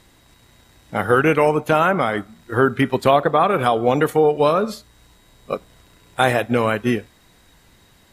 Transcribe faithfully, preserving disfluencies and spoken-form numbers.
I heard it all the time. I heard people talk about it, how wonderful it was, but I had no idea.